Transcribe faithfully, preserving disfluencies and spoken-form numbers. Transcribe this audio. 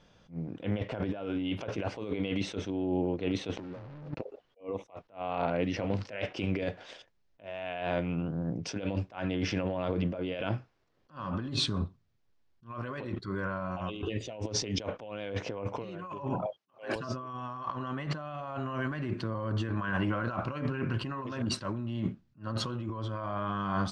e mi è capitato di, infatti la foto che mi hai visto su, che hai visto sul l'ho fatta, diciamo, un trekking ehm, sulle montagne vicino a Monaco di Baviera. Ah, bellissimo. Non l'avrei mai detto che era... Io pensavo fosse il Giappone perché qualcuno Sì, mi ha detto no, è che fosse- stata una meta, non avrei mai detto Germania, dico la verità, però per, per chi non l'ho mai vista, quindi non so di cosa